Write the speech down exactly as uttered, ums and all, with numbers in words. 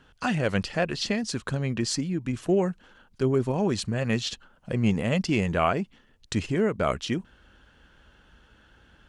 I haven't had a chance of coming to see you before, though we've always managed, I mean Auntie and I, to hear about you."